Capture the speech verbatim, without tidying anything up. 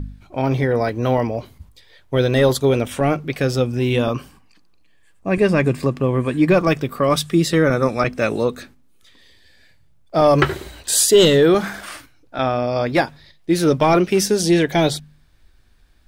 on here like normal, where the nails go in the front because of the, uh, well, I guess I could flip it over, but you got like the cross piece here, and I don't like that look. Um, so, uh, yeah, these are the bottom pieces. These are kind of